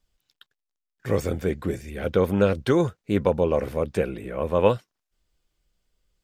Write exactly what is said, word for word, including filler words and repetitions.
Roedd yn ddigwyddiad ofnadw i bobl orfod delio efo fo.